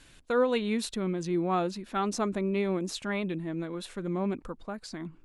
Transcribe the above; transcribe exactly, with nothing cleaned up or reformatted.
Thoroughly used to him as he was, he found something new and strained in him that was for the moment perplexing.